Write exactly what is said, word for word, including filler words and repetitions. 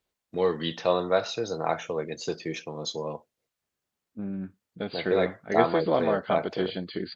more retail investors and actual like institutional as well. Mm, that's And I feel true. like I guess that there's a might lot play a more factor. competition too